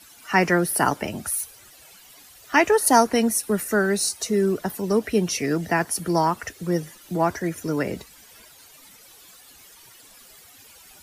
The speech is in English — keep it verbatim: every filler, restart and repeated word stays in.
hydrosalpinx. Hydrosalpinx refers to a fallopian tube that's blocked with watery fluid.